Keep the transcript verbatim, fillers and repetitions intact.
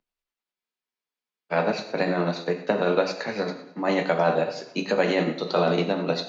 A vegades prenen l'aspecte de les cases mai acabades i que veiem tota la vida amb les